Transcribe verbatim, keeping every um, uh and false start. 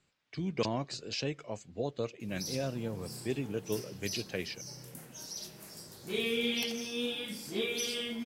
Two dogs shake off water in an area with very little vegetation.